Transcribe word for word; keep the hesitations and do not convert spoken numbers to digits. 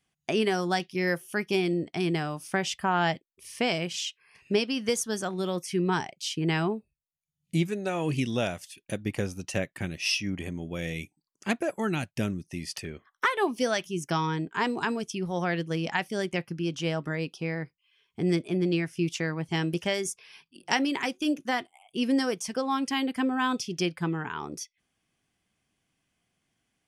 you know, like your freaking, you know, fresh caught fish. Maybe this was a little too much, you know? Even though he left because the tech kind of shooed him away, I bet we're not done with these two. I don't feel like he's gone. I'm I'm with you wholeheartedly. I feel like there could be a jailbreak here in the in the near future with him because, I mean, I think that even though it took a long time to come around, he did come around.